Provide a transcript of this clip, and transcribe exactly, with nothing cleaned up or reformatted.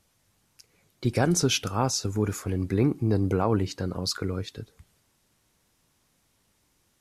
Die ganze Straße wurde von den blinkenden Blaulichtern ausgeleuchtet.